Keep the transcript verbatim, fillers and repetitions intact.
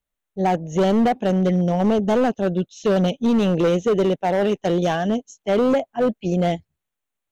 L'azienda prende il nome dalla traduzione in inglese delle parole italiane "stelle alpine".